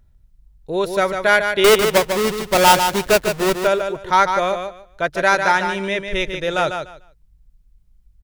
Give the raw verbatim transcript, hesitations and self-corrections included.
ओ सबटा टेढ़ बकरूच प्लास्टिकक बोतल उठा क' कचरादानीमे फेक देलक।